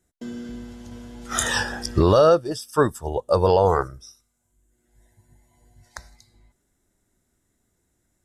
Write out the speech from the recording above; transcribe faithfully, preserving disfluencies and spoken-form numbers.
Love is fruitful of alarms.